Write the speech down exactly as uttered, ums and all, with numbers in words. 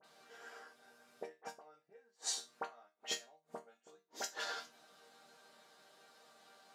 on his uh, channel eventually.